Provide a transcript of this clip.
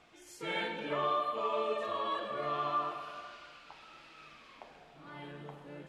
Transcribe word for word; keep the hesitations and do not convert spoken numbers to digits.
Send your fotograf. Eine